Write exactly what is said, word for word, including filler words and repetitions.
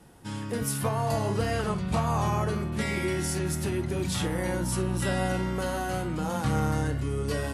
It's falling apart in pieces. Take the chances that my mind will